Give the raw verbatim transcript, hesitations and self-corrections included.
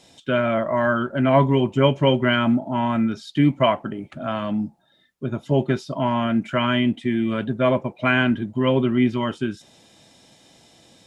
uh, our inaugural drill program on the Stu property um, with a focus on trying to uh, develop a plan to grow the resources